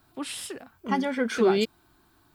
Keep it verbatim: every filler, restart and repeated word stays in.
不是，它就是处于